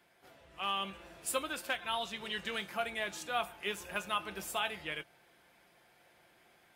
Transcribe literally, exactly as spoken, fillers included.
Um, some of this technology, when you're doing cutting-edge stuff, is has not been decided yet.